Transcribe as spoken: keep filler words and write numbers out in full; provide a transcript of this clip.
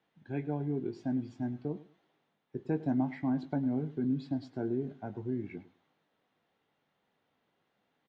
Gregorio de San Vicento était un marchand espagnol venu s'installer à Bruges.